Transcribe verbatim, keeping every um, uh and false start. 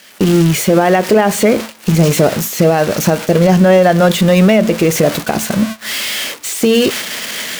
y se va a la clase y se va, se va, o sea, terminas nueve de la noche, nueve y media, te quieres ir a tu casa, ¿no? Si